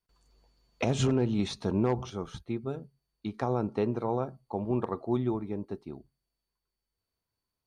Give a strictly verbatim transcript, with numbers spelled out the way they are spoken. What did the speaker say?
És una llista no exhaustiva i cal entendre-la com un recull orientatiu.